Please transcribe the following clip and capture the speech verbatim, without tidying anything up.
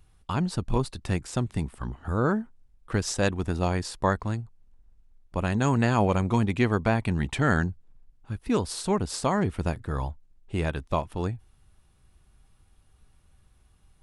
I'm supposed to take something from her? Chris said with his eyes sparkling. But I know now what I'm going to give her back in return. I feel sort of sorry for that girl, he added thoughtfully.